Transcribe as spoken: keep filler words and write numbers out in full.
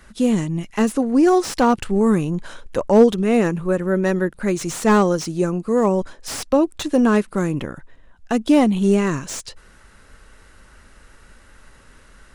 Again, as the wheel stopped whirring, the old man, who had remembered Crazy Sal as a young girl, spoke to the knife grinder. Again he asked,